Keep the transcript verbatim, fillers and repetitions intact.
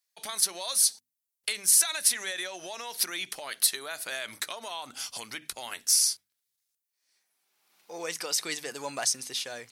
Answer was Insanity Radio one oh three point two F M. Come on, one hundred points. Always got to squeeze a bit of the Wombats into the show.